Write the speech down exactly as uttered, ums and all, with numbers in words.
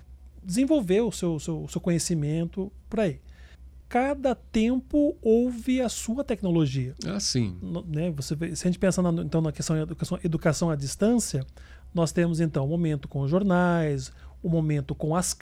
desenvolver o seu, seu, seu conhecimento por aí. Cada tempo houve a sua tecnologia. Ah, sim. No, né, você, se a gente pensa na, então, na questão de educação, educação à distância, nós temos então o momento com os jornais, o momento com as